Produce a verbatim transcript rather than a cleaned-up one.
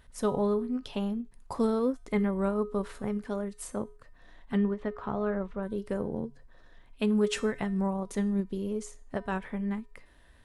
So Olwen came, clothed in a robe of flame-colored silk, and with a collar of ruddy gold, in which were emeralds and rubies, about her neck.